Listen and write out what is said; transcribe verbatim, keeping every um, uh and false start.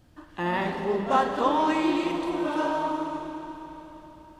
Un gros battant il y trouva